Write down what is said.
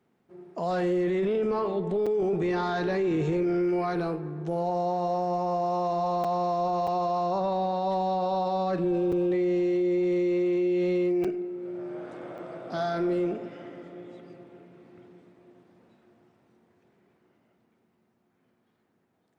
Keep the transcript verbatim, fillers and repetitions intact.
غير المغضوب عليهم ولا الضالين آمين.